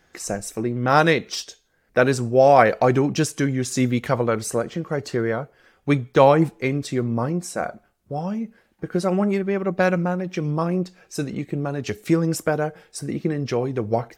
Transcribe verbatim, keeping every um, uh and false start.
successfully managed. That is why I don't just do your C V cover letter selection criteria. We dive into your mindset. Why? Because I want you to be able to better manage your mind so that you can manage your feelings better, so that you can enjoy the work